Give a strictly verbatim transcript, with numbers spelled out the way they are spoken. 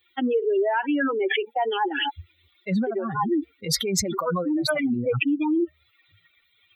A mi horario no me afecta nada. Es verdad, pero, es que es el colmo de la estabilidad.